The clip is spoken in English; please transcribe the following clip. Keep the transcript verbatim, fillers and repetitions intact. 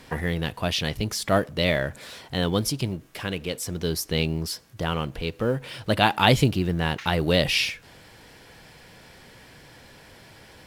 hearing that question, I think start there. And then once you can kind of get some of those things down on paper, like I, I think even that I wish